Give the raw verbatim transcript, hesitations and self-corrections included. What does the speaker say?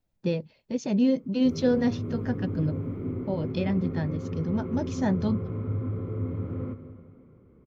で、私は流、流暢な人価格の方を選んでたんですけど、ま、マキさんどん